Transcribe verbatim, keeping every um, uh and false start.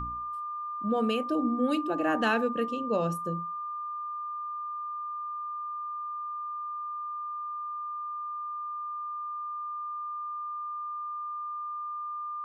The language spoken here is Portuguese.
Um momento muito agradável para quem gosta.